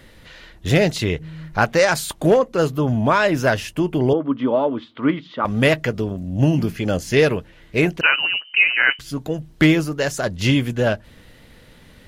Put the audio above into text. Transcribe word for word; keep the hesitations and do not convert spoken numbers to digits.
Gente, até as contas do mais astuto lobo de Wall Street, a meca do mundo financeiro, entraram com o peso dessa dívida